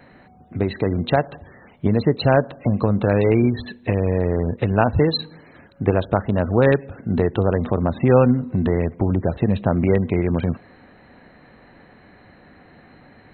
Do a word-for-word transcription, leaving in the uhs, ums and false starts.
veis que hay un chat y en ese chat encontraréis eh, enlaces de las páginas web, de toda la información, de publicaciones también que iremos en